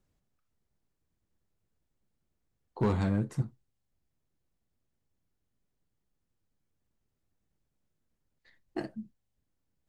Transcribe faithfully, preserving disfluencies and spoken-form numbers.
Correto.